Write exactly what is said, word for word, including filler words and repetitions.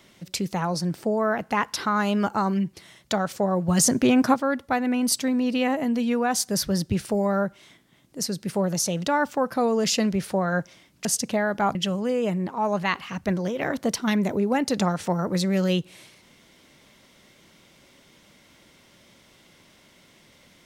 of two thousand four. At that time, um, Darfur wasn't being covered by the mainstream media in the U S. This was before, this was before the Save Darfur Coalition, before Just to Care About Jolie, and all of that happened later. The time that we went to Darfur, it was really